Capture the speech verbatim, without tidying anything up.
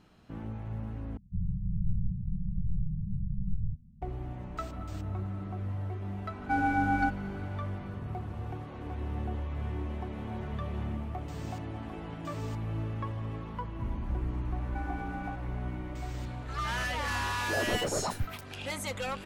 This is your girl.